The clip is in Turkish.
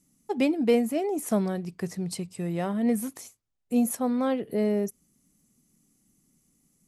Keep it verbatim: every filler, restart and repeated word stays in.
Benim benzeyen insanlar dikkatimi çekiyor ya. Hani zıt insanlar e,